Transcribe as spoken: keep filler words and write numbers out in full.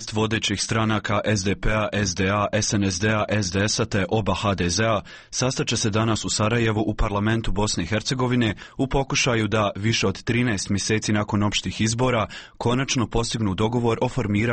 vodećih stranaka S D P-a, S D A, S N S D-a, S D S-a te oba H D Z-a sastaće se danas u Sarajevu u parlamentu Bosne i Hercegovine u pokušaju da, više od trinaest mjeseci nakon opštih izbora, konačno postignu dogovor o formiranju